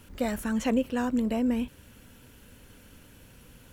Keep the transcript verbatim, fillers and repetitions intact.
แกฟังฉันอีกรอบหนึ่งได้ไหม